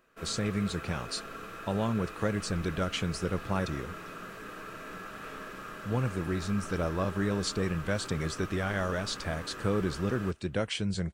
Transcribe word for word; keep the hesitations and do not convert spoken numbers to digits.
the savings accounts, along with credits and deductions that apply to you. One of the reasons that I love real estate investing is that the I R S tax code is littered with deductions and